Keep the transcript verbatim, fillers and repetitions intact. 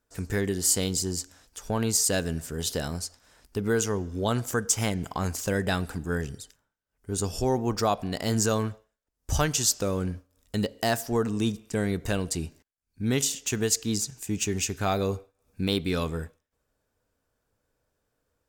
compared to the Saints' twenty-seven first downs. The Bears were one for ten on third down conversions. There was a horrible drop in the end zone, punches thrown, and the F word leaked during a penalty. Mitch Trubisky's future in Chicago may be over.